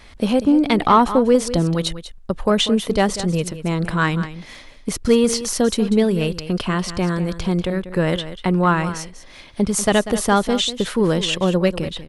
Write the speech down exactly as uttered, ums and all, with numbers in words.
The hidden and awful wisdom which apportions the destinies of mankind is pleased so to humiliate and cast down the tender, good, and wise, and to set up the selfish, the foolish, or the wicked.